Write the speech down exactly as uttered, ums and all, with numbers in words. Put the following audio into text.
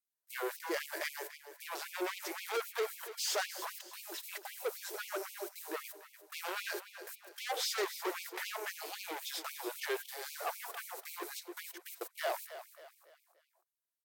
Yeah, and it was an anointing. We were faithful, sacrificing things. But there's no anointing there. Paul says when you come in here, just like the church, I'm not going to be this big piece of hell.